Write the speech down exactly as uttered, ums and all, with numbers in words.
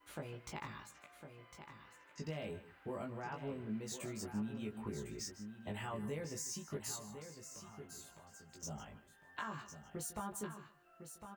Afraid to ask, afraid to ask. Today, we're unraveling the mysteries of media queries and how they're the secrets behind responsive design. Ah, responsive, responsive.